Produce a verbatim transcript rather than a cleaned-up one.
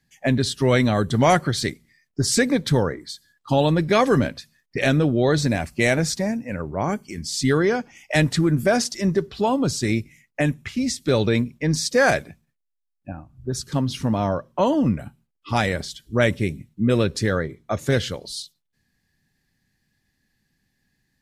and destroying our democracy. The signatories call on the government to end the wars in Afghanistan, in Iraq, in Syria, and to invest in diplomacy and peace building instead. Now, this comes from our own highest ranking military officials.